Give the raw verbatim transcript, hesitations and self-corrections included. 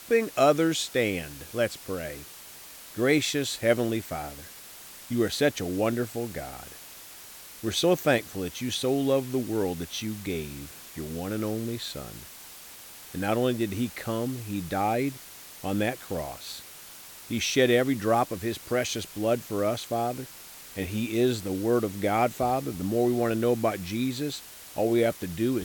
helping others stand. Let's pray. Gracious Heavenly Father, you are such a wonderful God. We're so thankful that you so loved the world that you gave your one and only Son. And not only did he come, he died on that cross. He shed every drop of his precious blood for us, Father. And he is the Word of God, Father. The more we want to know about Jesus, all we have to do is